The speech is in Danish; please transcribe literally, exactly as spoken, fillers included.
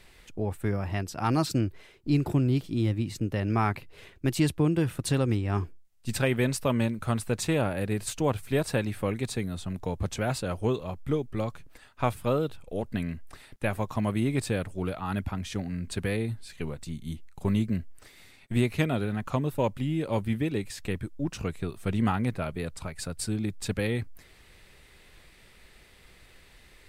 Ordfører Hans Andersen i en kronik i Avisen Danmark. Mathias Bunde fortæller mere. De tre venstremænd konstaterer, at et stort flertal i Folketinget, som går på tværs af rød og blå blok, har fredet ordningen. Derfor kommer vi ikke til at rulle Arne-pensionen tilbage, skriver de i kronikken. Vi erkender, at den er kommet for at blive, og vi vil ikke skabe utryghed for de mange, der er ved at trække sig tidligt tilbage.